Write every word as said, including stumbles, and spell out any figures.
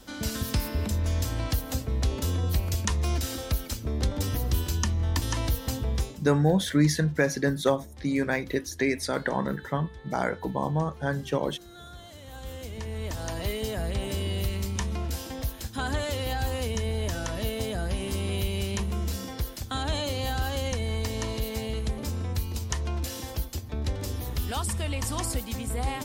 The most recent presidents of the United States are Donald Trump, Barack Obama, and George. Lorsque les eaux se divisèrent,